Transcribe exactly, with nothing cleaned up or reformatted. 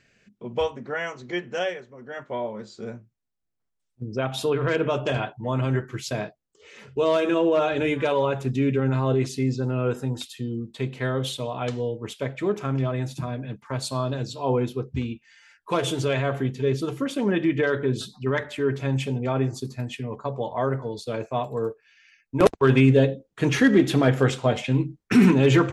above the ground's a good day, as my grandpa always said. He's absolutely right about that, one hundred percent. Well, I know uh, I know you've got a lot to do during the holiday season and other things to take care of, so I will respect your time and the audience time and press on, as always, with the questions that I have for you today. So the first thing I'm going to do, Derek, is direct your attention and the audience attention to a couple of articles that I thought were noteworthy that contribute to my first question. As you're